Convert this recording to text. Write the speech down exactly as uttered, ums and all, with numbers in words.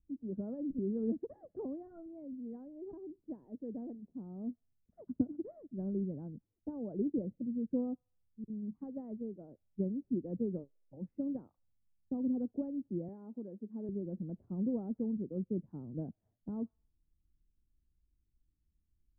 几何问题是不是？同样的面积，然后因为它很窄，所以它很长，能理解到你。但我理解是不是说，嗯，它在这个人体的这种生长，包括它的关节啊，或者是它的这个什么长度啊，中指都是最长的，然后